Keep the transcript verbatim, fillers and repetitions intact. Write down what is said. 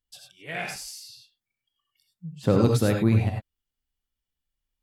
Yes. So it looks like we have